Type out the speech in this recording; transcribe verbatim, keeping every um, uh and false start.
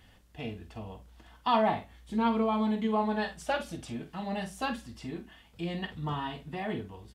pay the toll. All right, so now what do I want to do? I want to substitute. I want to substitute in my variables.